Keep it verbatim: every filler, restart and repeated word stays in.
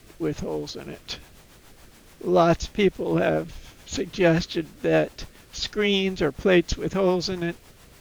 with holes in it. Lots of people have suggested that screens or plates with holes in it